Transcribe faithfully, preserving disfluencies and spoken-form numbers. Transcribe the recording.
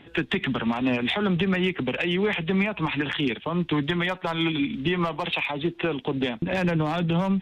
تكبر، معناها الحلم ديما يكبر، اي واحد ديما يطمح للخير، فهمت، وديما يطلع ديما برشا حاجات القدام. انا نوعدهم